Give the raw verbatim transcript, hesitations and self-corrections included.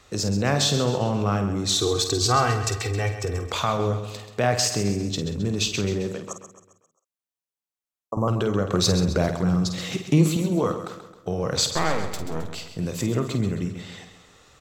is a national online resource designed to connect and empower backstage and administrative and from underrepresented backgrounds. If you work or aspire to work in the theater community,